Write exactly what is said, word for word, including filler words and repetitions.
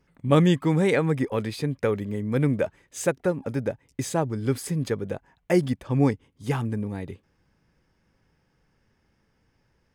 ꯃꯃꯤ ꯀꯨꯝꯍꯩ ꯑꯃꯒꯤ ꯑꯣꯗꯤꯁꯟ ꯇꯧꯔꯤꯉꯩ ꯃꯅꯨꯡꯗ ꯁꯛꯇꯝ ꯑꯗꯨꯗ ꯏꯁꯥꯕꯨ ꯂꯨꯞꯁꯤꯟꯖꯕꯗ ꯑꯩꯒꯤ ꯊꯝꯃꯣꯏ ꯌꯥꯝꯅ ꯅꯨꯡꯉꯥꯏꯔꯦ꯫